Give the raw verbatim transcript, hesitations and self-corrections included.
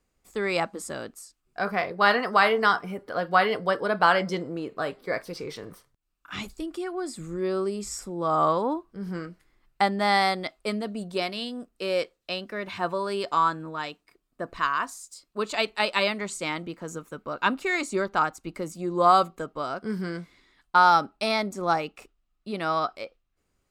three episodes. Okay, why didn't why did it not hit the, like why didn't what what about it didn't meet like your expectations? I think it was really slow. Mm-hmm. And then in the beginning, it anchored heavily on like the past, which I, I, I understand because of the book. I'm curious your thoughts because you loved the book. Mm-hmm. Um, and like, you know, it,